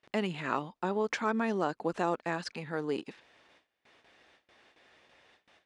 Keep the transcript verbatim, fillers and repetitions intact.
Anyhow, I will try my luck without asking her leave.